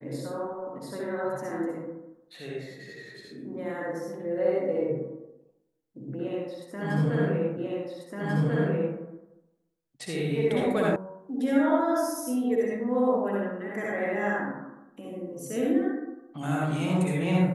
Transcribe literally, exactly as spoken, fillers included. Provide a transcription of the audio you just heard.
Eso, eso ayuda bastante. Ya, te sirvió de, de bien, eso está súper Ujú. bien, bien, eso está súper Ujú. bien. Sí, tú cuéntame. Yo sí, yo tengo, bueno, una carrera en diseño. Ah, bien, qué bien.